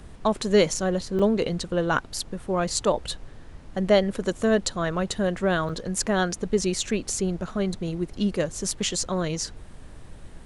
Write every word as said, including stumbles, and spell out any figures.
After this I let a longer interval elapse before I stopped, and then for the third time I turned round and scanned the busy street scene behind me with eager, suspicious eyes.